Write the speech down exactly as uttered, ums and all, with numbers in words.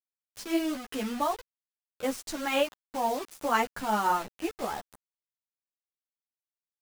to gimbal is to make phones like a giblet.